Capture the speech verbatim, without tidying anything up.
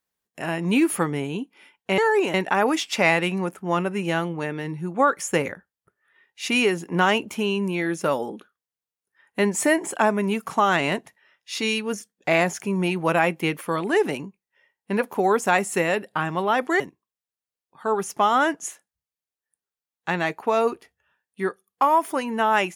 uh, new for me. And I was chatting with one of the young women who works there. She is nineteen years old. And since I'm a new client, she was asking me what I did for a living. And of course, I said, I'm a librarian. Her response, and I quote, "You're awfully nice